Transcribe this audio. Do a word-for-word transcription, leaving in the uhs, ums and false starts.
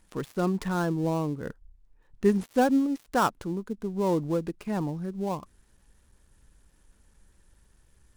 for some time longer, then suddenly stopped to look at the road where the camel had walked.